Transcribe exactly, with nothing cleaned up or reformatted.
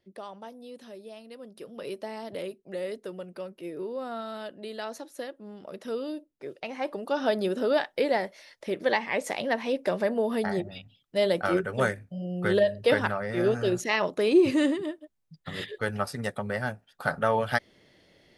Còn bao nhiêu thời gian để mình chuẩn bị ta, để để tụi mình còn kiểu ờ, đi lo sắp xếp mọi thứ, kiểu anh thấy cũng có hơi nhiều thứ á, ý là thịt với lại hải sản là thấy cần phải mua hơi nhiều, À, nên là kiểu ờ đúng mình rồi, ừ, lên quên kế quên hoạch nói kiểu từ ờ, xa một tí. ờ, quên nói sinh nhật con bé ha, khoảng đâu